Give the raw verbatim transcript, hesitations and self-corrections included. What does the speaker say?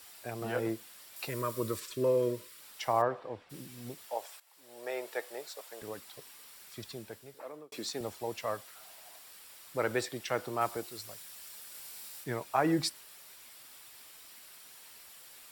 and yep. I came up with a flow chart of of main techniques. I think there were like fifteen techniques. I don't know if you've seen the flow chart, but I basically tried to map it as like, you know, are you